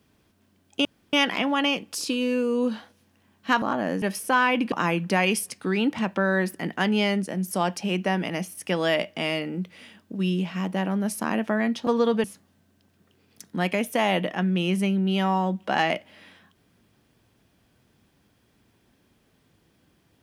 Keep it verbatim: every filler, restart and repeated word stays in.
And I want it to have a lot of side. I diced green peppers and onions and sauteed them in a skillet, and we had that on the side of our enchilada. A little bit, like I said, amazing meal, but